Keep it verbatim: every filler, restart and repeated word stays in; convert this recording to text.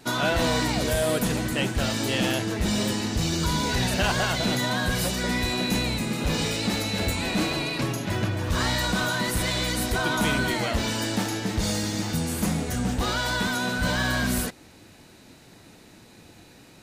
Oh no, it's just a tank top, yeah. It's been treating me well.